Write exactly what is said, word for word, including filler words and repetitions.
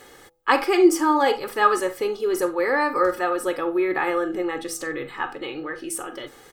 I couldn't tell, like, if that was a thing he was aware of or if that was, like, a weird island thing that just started happening where he saw dead.